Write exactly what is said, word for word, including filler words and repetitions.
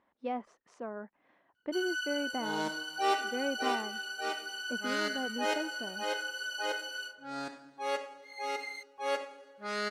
Yes, sir, but it is very bad, very bad, if you will let me say so.